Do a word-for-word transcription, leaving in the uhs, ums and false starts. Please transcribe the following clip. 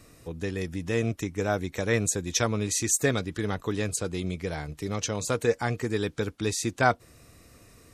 delle evidenti gravi carenze, diciamo, nel sistema di prima accoglienza dei migranti, no? C'erano state anche delle perplessità